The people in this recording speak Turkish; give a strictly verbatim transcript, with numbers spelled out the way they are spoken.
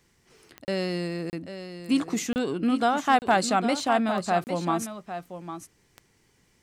Ee, e, Dil Kuşu'nu da her Perşembe Şermeva performans.